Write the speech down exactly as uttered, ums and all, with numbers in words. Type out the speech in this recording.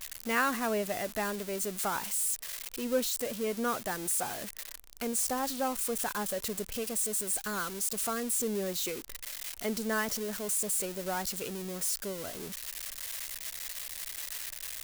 Now, however, at Bounderby's advice, he wished that he had not done so, and started off with the other to the Pegasus's Arms to find Seigneur Jupe, and deny to little Sissy the right of any more schooling.